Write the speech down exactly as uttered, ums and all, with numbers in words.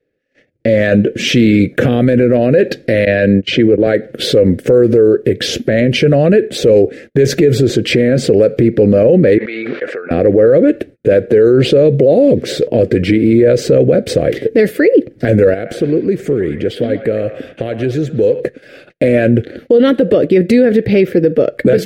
And she commented on it, and she would like some further expansion on it. So this gives us a chance to let people know, maybe if they're not aware of it, that there's uh, blogs at the G E S uh, website. They're free. And they're absolutely free, just like uh, Hodges' book. And well, not the book. You do have to pay for the book. That's